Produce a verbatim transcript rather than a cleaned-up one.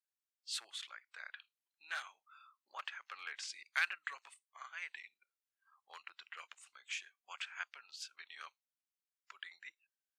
source like that. Now, what happened, let's see, add a drop of iodine onto the drop of mixture. What happens when you are putting the